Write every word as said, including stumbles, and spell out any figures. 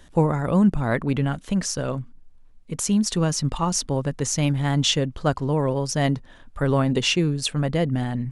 For our own part, we do not think so. It seems to us impossible that the same hand should pluck laurels and purloin the shoes from a dead man.